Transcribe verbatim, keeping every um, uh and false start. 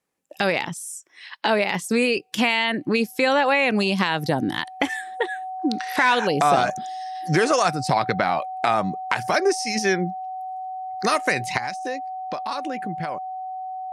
Oh, yes. Oh, yes. We can, we feel that way and we have done that. Proudly so. Uh, there's a lot to talk about. Um, I find this season not fantastic, but oddly compelling.